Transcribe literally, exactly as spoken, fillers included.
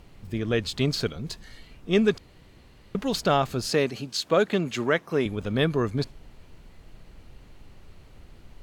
the alleged incident. In the Liberal staffer said he'd spoken directly with a member of Mister